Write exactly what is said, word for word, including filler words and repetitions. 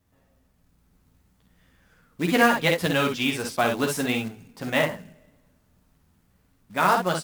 We cannot get to know Jesus by listening to men. God must